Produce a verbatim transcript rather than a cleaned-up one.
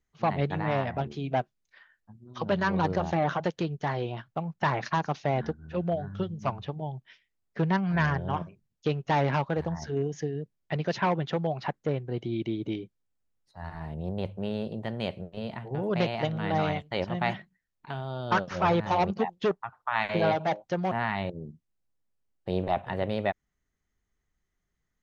ฟอร์ม ไหนก็ได้ Anywhere บางทีแบบเขาไปนั่งร้านเบื่อเบื่อกาแฟเขาจะเกรงใจไงต้องจ่ายค่ากาแฟอ่ทุกชั่วโมงครึ่งสองาชั่วโมงคือนั่งเอนานเนาะอเกรงใจเขาก็เลยต้องซื้อใช่ซื้ออันนี้ก็เช่าเป็นชั่วโมงชัดเจนไปเลยดีดีดีใช่มีเน็ตมีอินเทอร์เน็ตมีอ่ะโอ้กาแฟเน็ตแรอ่ะหน่อยหน่อยงเสพเข้าไปๆใช่ไหมเออปลั๊กไฟใช่พร้อมมีแบบทุกจุดปลั๊กไฟเผื่อแบตจะหมดใช่มีแบบอาจจะมีแบบ